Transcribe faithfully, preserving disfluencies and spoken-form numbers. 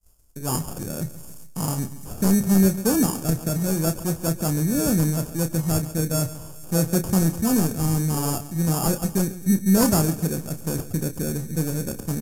Glasgow. Um, some kind of format, I suppose. That's just that time of year, and that's just hard for the for, for twenty twenty. Um, uh, you know, I, I think nobody could have predicted the twenty